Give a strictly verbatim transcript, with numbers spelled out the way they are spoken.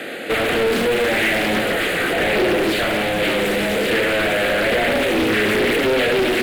diciamo, per ragazzi